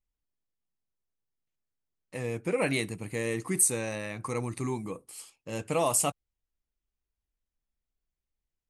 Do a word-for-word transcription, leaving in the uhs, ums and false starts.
Eh, per ora niente, perché il quiz è ancora molto lungo. Eh, però sa